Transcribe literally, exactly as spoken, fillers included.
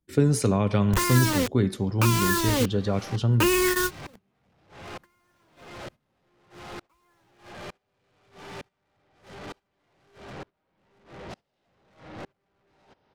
分死了阿张，孙府贵族中有些是这家出生的。